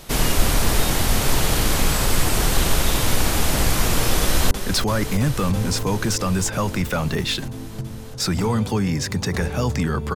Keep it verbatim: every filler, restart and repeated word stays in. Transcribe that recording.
It's why Anthem is focused on this healthy foundation, so your employees can take a healthier approach